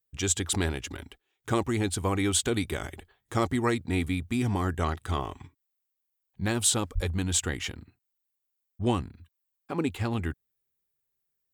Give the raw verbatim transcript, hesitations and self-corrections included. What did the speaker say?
Logistics Management, Comprehensive Audio Study Guide, copyright Navy B M R dot com. NAVSUP Administration. one. How many calendar